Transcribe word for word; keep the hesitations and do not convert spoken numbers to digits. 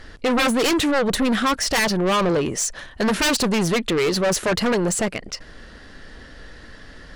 It was the interval between Hochstadt and Ramillies, and the first of these victories was foretelling the second.